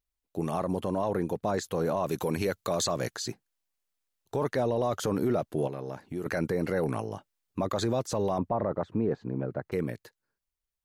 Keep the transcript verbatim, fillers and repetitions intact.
kun armoton aurinko paistoi aavikon hiekkaa saveksi. Korkealla laakson yläpuolella, jyrkänteen reunalla, makasi vatsallaan parrakas mies nimeltä Kemet.